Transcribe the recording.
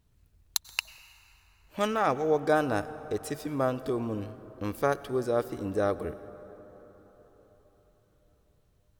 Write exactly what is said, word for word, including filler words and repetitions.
Hɔn a wɔwɔ Ghana atifi mantaw mu no mfa Tuozafi Ndzagor.